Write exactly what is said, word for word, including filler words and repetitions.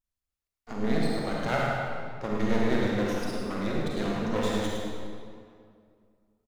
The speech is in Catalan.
A més, a la carn també hi havia diversos submarins i alguns vaixells.